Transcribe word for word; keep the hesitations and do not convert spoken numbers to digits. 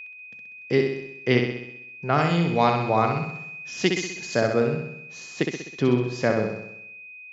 eight eight nine one one six seven six two seven.